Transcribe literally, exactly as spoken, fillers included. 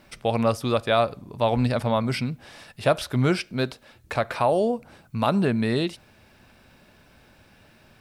gesprochen hast, du sagst, ja, warum nicht einfach mal mischen? Ich habe es gemischt mit Kakao, Mandelmilch.